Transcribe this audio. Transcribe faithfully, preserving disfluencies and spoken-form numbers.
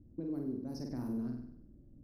เป็นวันหยุดราชการนะ